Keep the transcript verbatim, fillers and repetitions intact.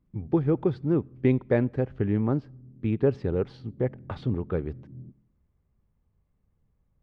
بہٕ ہیوٚکُس نہٕ pink panther فلمہِ منٛز پیٹر سیلرس پٮ۪ٹھ اسُن رُکٲوِتھ۔